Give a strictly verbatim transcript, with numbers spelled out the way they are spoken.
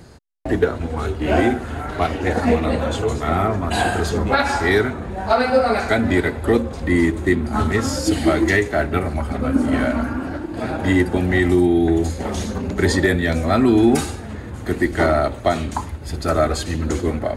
Tidak mewakili Partai Amanat Nasional masuk bersama akhir akan direkrut di tim Anies sebagai kader Muhammadiyah. Di pemilu presiden yang lalu, ketika P A N secara resmi mendukung Pak